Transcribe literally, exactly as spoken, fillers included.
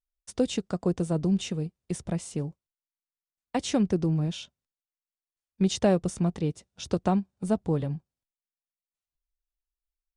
Сточек какой-то задумчивый и спросил. О чем ты думаешь? Мечтаю посмотреть, что там, за полем.